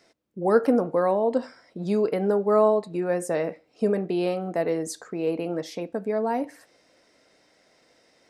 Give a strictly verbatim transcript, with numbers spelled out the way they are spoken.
work in the world, you in the world, you as a human being that is creating the shape of your life.